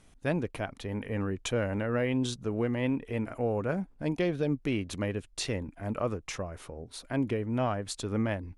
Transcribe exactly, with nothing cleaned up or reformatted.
Then the captain, in return, arranged the women in order, and gave them beads made of tin and other trifles, and gave knives to the men.